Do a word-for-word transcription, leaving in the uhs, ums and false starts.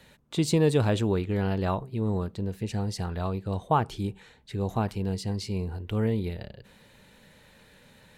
这期呢就还是我一个人来聊，因为我真的非常想聊一个话题，这个话题呢相信很多人也